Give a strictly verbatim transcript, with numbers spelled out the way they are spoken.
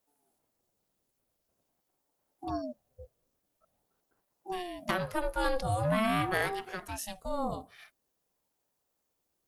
네, 남편분 도움을 많이 받으시고